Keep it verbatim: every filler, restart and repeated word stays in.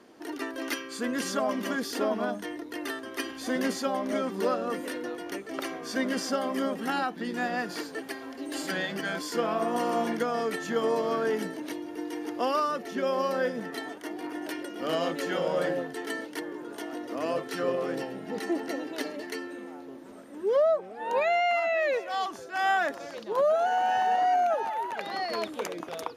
Sing a song for summer, sing a song of love, sing a song of happiness, sing a song of joy, of joy, of joy, of joy. Woo! Happy solstice! Woo!